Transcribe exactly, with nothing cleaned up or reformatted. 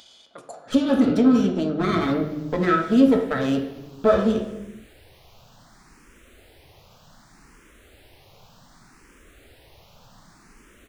He wasn't doing anything wrong, but now he's afraid, but he...